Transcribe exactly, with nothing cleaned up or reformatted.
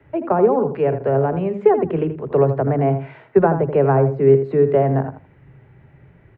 aikaa joulukiertoilla, niin sieltäkin lipputulosta menee hyvän tekeväisyyteen